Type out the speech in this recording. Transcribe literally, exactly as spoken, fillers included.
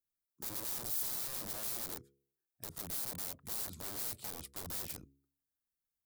This is socially imperative and forget about God's miraculous provision.